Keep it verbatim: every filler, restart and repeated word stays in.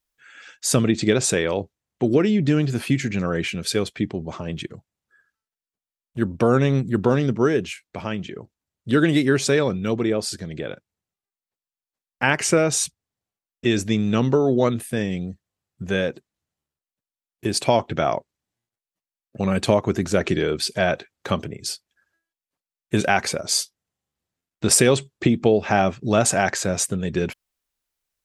somebody to get a sale, but what are you doing to the future generation of salespeople behind you? You're burning, you're burning the bridge behind you. You're going to get your sale and nobody else is going to get it. Access is the number one thing that is talked about when I talk with executives at companies, is access. The salespeople have less access than they did